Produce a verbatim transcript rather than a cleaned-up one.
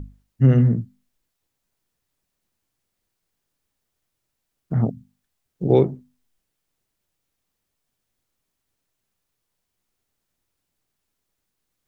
हम्म। हाँ। वो